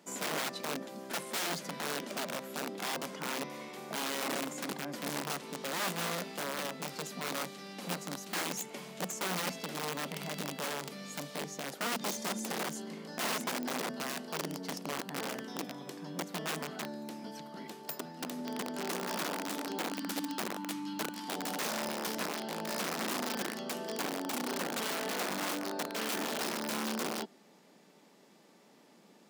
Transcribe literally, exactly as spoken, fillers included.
so much. I prefer to be at the front all the time, and sometimes when you have people over or you just want to have some space, it's so nice to be able to have him go someplace else. Well, he still says, oh, he's not good at that, but he's just not at our kid all the time. That's wonderful. That's great.